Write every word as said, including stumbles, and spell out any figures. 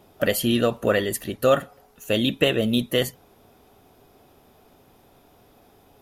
presidido por el escritor Felipe Benítez